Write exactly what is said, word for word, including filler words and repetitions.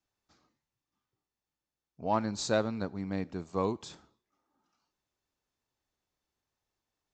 one and seven, that we may devote